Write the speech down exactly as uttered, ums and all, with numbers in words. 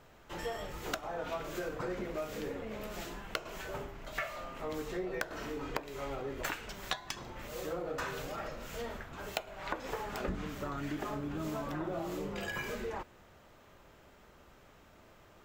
Bus braking bus அவங்க chain பண்ணியிருக்காங்க. அதே தான் எவ்வளோ தாண்டி கொஞ்சம்